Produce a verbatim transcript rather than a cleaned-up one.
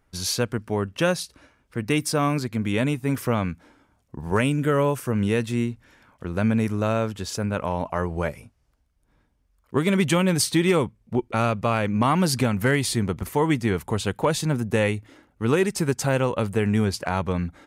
There's a separate board just for date songs. It can be anything from Rain Girl from Yeji or Lemonade Love. Just send that all our way. We're going to be joined in the studio uh, by Mama's Gun very soon. But before we do, of course, our question of the day related to the title of their newest album,